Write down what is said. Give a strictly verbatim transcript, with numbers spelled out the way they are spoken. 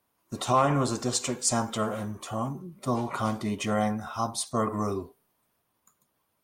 The town was a district centre in Trundle County during Habsburg rule.